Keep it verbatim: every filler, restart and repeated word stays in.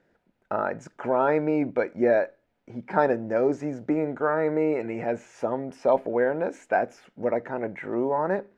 Uh, it's grimy, but yet he kind of knows he's being grimy and he has some self-awareness. That's what I kind of drew on it.